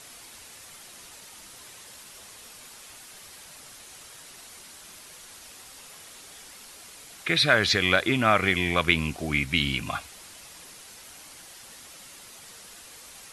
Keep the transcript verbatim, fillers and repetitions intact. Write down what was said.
Kesäisellä inarilla vinkui viima.